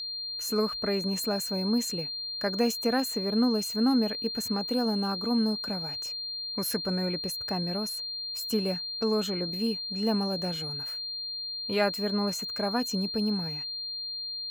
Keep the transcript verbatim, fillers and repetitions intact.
Вслух произнесла свои мысли, когда с террасы вернулась в номер и посмотрела на огромную кровать, усыпанную лепестками роз в стиле «Ложе любви для молодоженов». Я отвернулась от кровати, не понимая,